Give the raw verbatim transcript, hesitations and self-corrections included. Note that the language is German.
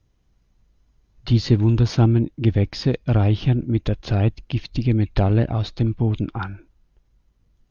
Diese wundersamen Gewächse reichern mit der Zeit giftige Metalle aus dem Boden an.